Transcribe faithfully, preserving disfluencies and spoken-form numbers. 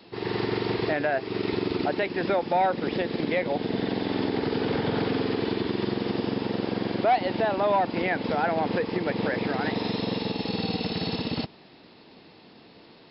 And uh, I'll take this little bar for shits and giggles. But it's at low R P M, so I don't want to put too much pressure on it.